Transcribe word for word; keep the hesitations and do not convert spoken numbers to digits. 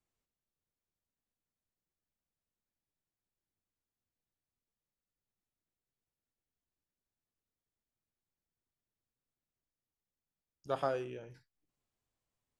ده حقيقي يعني.